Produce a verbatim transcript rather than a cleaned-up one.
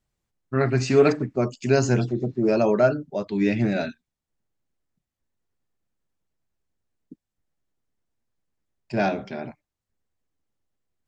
Reflexivo respecto a qué quieres hacer respecto a tu vida laboral o a tu vida en general. Claro, claro.